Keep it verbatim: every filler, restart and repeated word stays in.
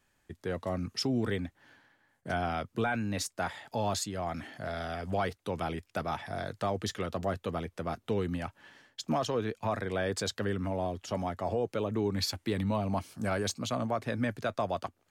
joka on suurin ää, lännestä Aasiaan ää, vaihtovälittävä ää, tai opiskelijoita vaihtovälittävä toimija. Sitten mä soitin Harrille ja itse asiassa kävin, me ollaan ollut samaan aikaan H P:lla duunissa, pieni maailma. Ja, ja sitten mä sanoin vaan, että hei, meidän pitää tavata.